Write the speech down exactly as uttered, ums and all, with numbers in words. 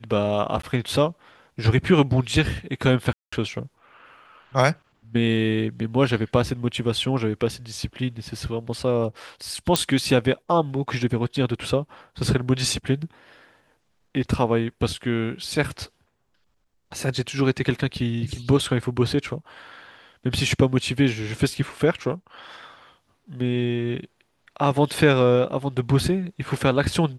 bah, après tout ça, j'aurais pu rebondir et quand même faire quelque chose, tu vois. Ouais. Mais, mais moi, j'avais pas assez de motivation, j'avais pas assez de discipline, et c'est c'est vraiment ça. Je pense que s'il y avait un mot que je devais retenir de tout ça, ce serait le mot discipline et travail. Parce que certes, certes, j'ai toujours été quelqu'un qui, qui bosse quand il faut bosser, tu vois. Même si je suis pas motivé, je, je fais ce qu'il faut faire, tu vois. Mais avant de faire, euh, avant de bosser, il faut faire l'action